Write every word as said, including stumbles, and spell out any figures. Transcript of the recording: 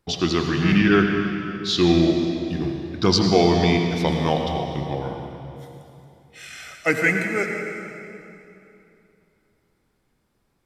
Because every year, so, you know, it doesn't bother me if I'm not talking horror. I think that